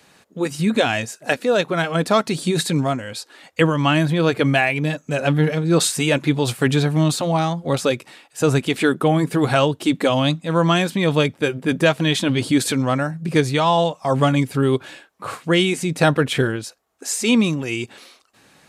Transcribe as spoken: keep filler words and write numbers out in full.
With you guys, I feel like when I when I talk to Houston runners, it reminds me of like a magnet that you'll see on people's fridges every once in a while, where it's like, it says like, if you're going through hell, keep going. It reminds me of like the, the definition of a Houston runner, because y'all are running through crazy temperatures, seemingly